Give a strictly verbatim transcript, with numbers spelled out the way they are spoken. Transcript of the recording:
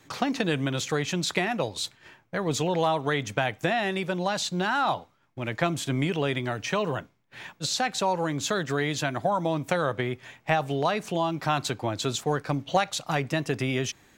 Clinton administration scandals. There was a little outrage back then, even less now, when it comes to mutilating our children. Sex-altering surgeries and hormone therapy have lifelong consequences for complex identity issues.